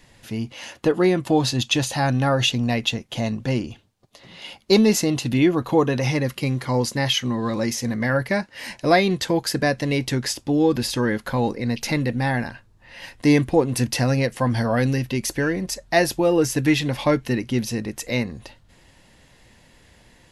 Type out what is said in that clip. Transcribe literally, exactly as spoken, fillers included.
that reinforces just how nourishing nature can be. In this interview, recorded ahead of King Cole's national release in America, Elaine talks about the need to explore the story of Cole in a tender manner, the importance of telling it from her own lived experience, as well as the vision of hope that it gives at its end.